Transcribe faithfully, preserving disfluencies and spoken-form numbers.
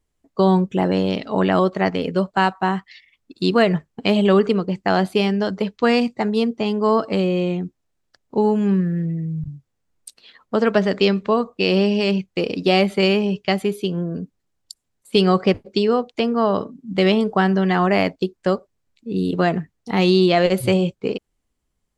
cónclave o la otra de dos papas. Y bueno, es lo último que he estado haciendo. Después también tengo eh, un otro pasatiempo que es este, ya ese es casi sin, sin objetivo. Tengo de vez en cuando una hora de TikTok y bueno, ahí a veces este